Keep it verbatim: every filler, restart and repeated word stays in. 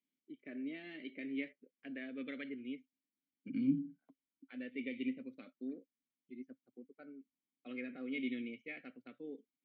Ikannya ikan hias ada beberapa jenis. Mm-hmm. Ada tiga jenis sapu-sapu. Jadi sapu-sapu itu kan kalau kita tahunya di Indonesia sapu-sapu